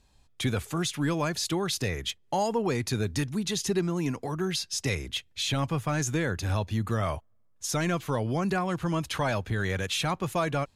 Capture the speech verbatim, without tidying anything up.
To the first real-life store stage, all the way to the did we just hit a million orders stage, Shopify's there to help you grow. Sign up for a one dollar per month trial period at Shopify dot com.